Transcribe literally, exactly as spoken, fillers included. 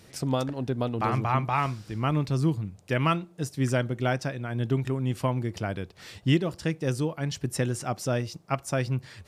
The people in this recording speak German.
zum Mann und den Mann untersuchen. Bam, bam, bam, den Mann untersuchen. Der Mann ist wie sein Begleiter in eine dunkle Uniform gekleidet. Jedoch trägt er so ein spezielles Abzeichen, Abzeichen